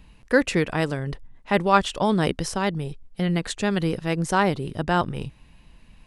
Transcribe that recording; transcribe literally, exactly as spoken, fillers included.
Gertrude, I learned, had watched all night beside me, in an extremity of anxiety about me.